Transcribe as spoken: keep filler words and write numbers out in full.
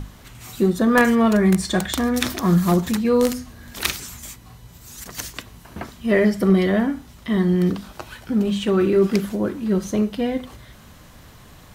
user manual or instructions on how to use. Here is the mirror, and let me show you before using it.